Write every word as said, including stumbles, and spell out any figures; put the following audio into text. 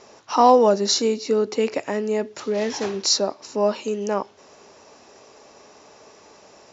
How was she to take any presents for him now?